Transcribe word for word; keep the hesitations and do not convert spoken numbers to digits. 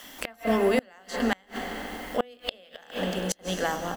แกคงรู้อยู่แล้วใช่ไหมว่าเอกอะมันทิ้งฉันอีกแล้วอะ